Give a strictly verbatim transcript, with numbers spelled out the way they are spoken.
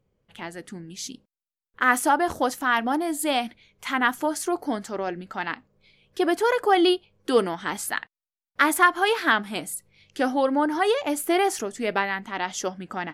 مرکزتون میشین. اعصاب خودفرمان ذهن تنفس رو کنترل میکنن که به طور کلی دو نوع هستن. عصب‌های همحس که هورمون‌های استرس رو توی بدن ترشح میکنن